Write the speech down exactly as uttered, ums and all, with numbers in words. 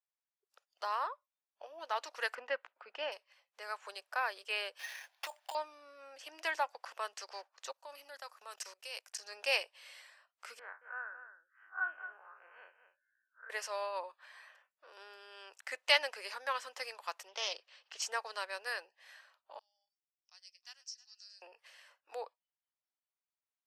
나? 어, 나도 그래. 근데 그게 내가 보니까 이게 조금 힘들다고 그만두고 조금 힘들다고 그만두게 두는 게 그게 그래서 음 그때는 그게 현명한 선택인 것 같은데 이렇게 지나고 나면은 어 만약에 다른 친구는 뭐